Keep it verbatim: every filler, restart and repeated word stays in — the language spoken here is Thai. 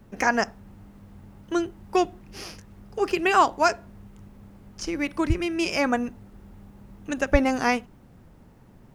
กันอะมึงกูกูคิดไม่ออกว่าชีวิตกูที่ไม่มีเอมันมันจะเป็นยังไง